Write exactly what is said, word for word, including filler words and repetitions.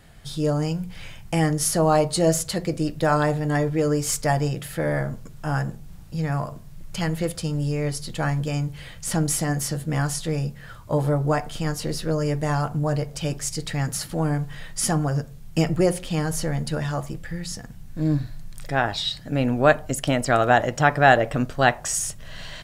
healing. And so I just took a deep dive and I really studied for, uh, you know, ten, fifteen years to try and gain some sense of mastery over what cancer is really about and what it takes to transform someone with cancer into a healthy person. Mm. Gosh, I mean, what is cancer all about? Talk about a complex